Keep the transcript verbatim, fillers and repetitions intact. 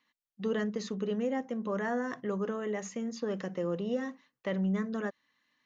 Durante su primera temporada logró el ascenso de categoría, terminando la